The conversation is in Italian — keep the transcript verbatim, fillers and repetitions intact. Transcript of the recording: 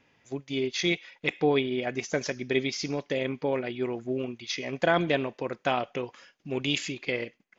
V dieci e poi a distanza di brevissimo tempo la Euro V undici. Entrambi hanno portato modifiche